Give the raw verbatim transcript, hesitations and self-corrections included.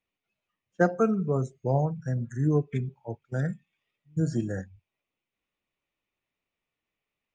Chappell was born and grew up in Auckland, New Zealand.